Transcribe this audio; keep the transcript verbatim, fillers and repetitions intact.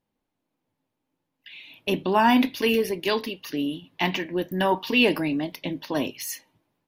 A blind plea is a guilty plea entered with no plea agreement in place.